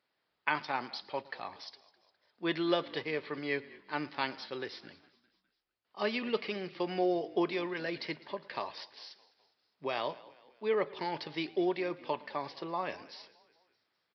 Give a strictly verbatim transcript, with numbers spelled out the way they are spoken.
at Amps Podcast. We'd love to hear from you, and thanks for listening. Are you looking for more audio-related podcasts? Well, we're a part of the Audio Podcast Alliance.